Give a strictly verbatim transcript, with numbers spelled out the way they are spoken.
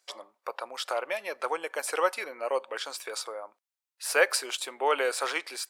потому что армяне довольно консервативный народ в большинстве своем. Секс, и уж тем более сожительство